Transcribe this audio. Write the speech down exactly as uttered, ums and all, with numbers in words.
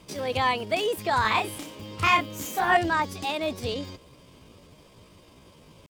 Actually going, these guys have so much energy.